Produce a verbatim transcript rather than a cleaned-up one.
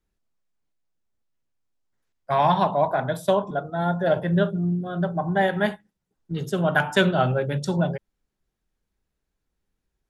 Có, họ có cả nước sốt lẫn ờ, tức là cái nước nước mắm nêm ấy, nhìn chung là đặc trưng ở người miền Trung là người